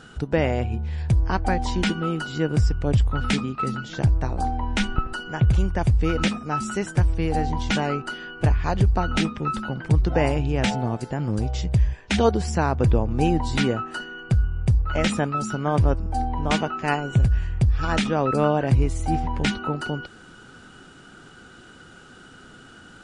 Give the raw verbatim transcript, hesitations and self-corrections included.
ponto b r. A partir do meio-dia você pode conferir que a gente já tá lá. Na quinta-feira, na sexta-feira a gente vai para rádio pagu ponto com ponto b r às nove da noite. Todo sábado ao meio-dia, essa nossa nova, nova casa, Rádio Aurora Recife ponto com ponto b r.